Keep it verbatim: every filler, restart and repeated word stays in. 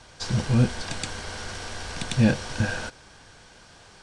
It's not worked. Yeah.